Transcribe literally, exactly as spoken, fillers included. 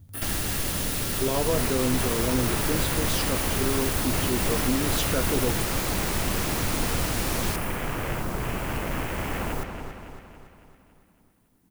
Lava domes are one of the principal structural features of many stratovolcanoes.